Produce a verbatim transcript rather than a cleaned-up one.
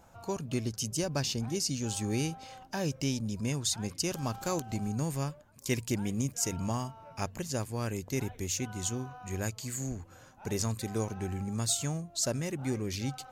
Le corps de Letidia Bachengesi Josué a été inhumé au cimetière Makao de Minova quelques minutes seulement après avoir été repêché des eaux du lac Kivu. Présente lors de l'inhumation, sa mère biologique,